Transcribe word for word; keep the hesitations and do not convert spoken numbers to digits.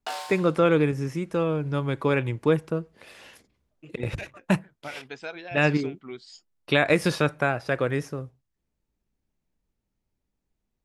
Tengo todo lo que necesito, no me cobran impuestos. eh, Para empezar ya, eso es un Nadie. plus. Claro, eso ya está, ya con eso.